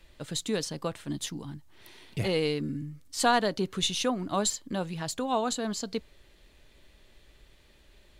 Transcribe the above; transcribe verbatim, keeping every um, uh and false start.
og forstyrrelser er godt for naturen. Ja. Øhm, så er der deposition også, når vi har store oversvømmelser, det